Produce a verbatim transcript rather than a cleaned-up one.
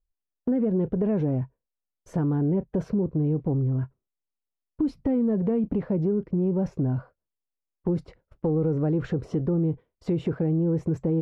Наверное, подражая. Сама Нетта смутно ее помнила. Пусть та иногда и приходила к ней во снах. Пусть в полуразвалившемся доме все еще хранилась настоящая